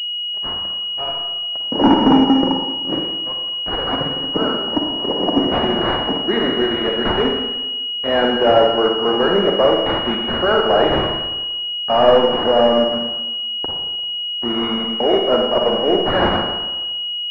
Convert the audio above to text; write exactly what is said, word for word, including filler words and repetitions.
Really, really interesting. And uh, we're, we're learning about the current life of um, the old, of, of an old town.